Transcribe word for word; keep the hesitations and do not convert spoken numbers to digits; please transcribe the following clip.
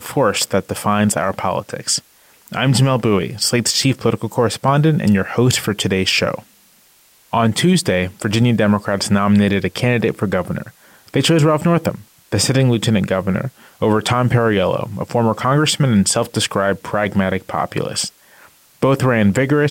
force that defines our politics. I'm Jamel Bowie, Slate's chief political correspondent and your host for today's show. On Tuesday, Virginia Democrats nominated a candidate for governor. They chose Ralph Northam, the sitting lieutenant governor, over Tom Perriello, a former congressman and self-described pragmatic populist. Both ran vigorous